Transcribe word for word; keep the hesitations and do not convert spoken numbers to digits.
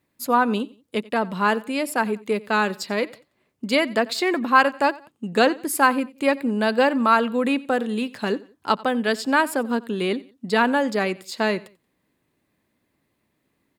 स्वामी एकटा भारतीय साहित्यकार छथि जे दक्षिण भारतक गल्प साहित्यक नगर मालगुडी पर लिखल अपन रचनासभक लेल जानल जाइत छथि।